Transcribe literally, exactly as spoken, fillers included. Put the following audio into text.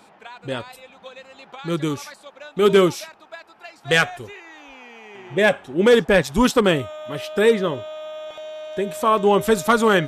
Beto. Meu Deus. Meu Deus. Beto. Beto. Uma ele perde, duas também. Mas três não. Tem que falar do homem. Faz, faz um M.